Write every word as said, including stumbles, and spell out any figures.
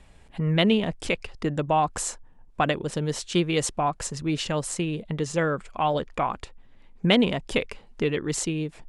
and many a kick did the box, but it was a mischievous box, as we shall see, and deserved all it got. Many a kick did it receive.